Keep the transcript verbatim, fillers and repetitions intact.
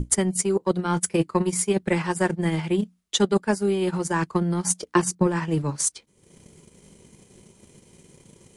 licenciu od Maltskej komisie pre hazardné hry, čo dokazuje jeho zákonnosť a spoľahlivosť.